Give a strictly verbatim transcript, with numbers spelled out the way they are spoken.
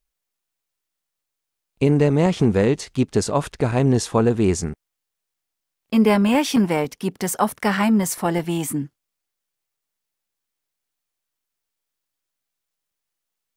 In der Märchenwelt gibt es oft geheimnisvolle Wesen. In der Märchenwelt gibt es oft geheimnisvolle Wesen.